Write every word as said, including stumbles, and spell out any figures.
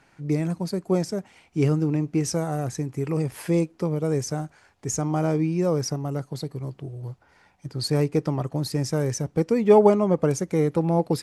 vienen las consecuencias y es donde uno empieza a sentir los efectos, ¿verdad? De esa, de esa mala vida o de esas malas cosas que uno tuvo. Entonces hay que tomar conciencia de ese aspecto y yo, bueno, me parece que he tomado conciencia